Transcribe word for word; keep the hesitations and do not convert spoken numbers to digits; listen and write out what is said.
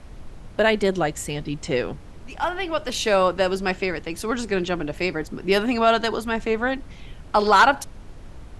But I did like Sandy too. The other thing about the show that was my favorite thing, so we're just going to jump into favorites. The other thing about it that was my favorite, a lot of